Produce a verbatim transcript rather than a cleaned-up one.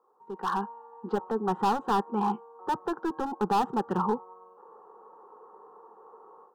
उसने कहा, जब तक मसाओ साथ में है तब तक तो तुम उदास मत रहो।